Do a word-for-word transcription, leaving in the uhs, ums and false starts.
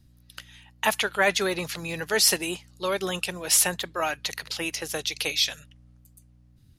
After graduating from university, Lord Lincoln was sent abroad to complete his education.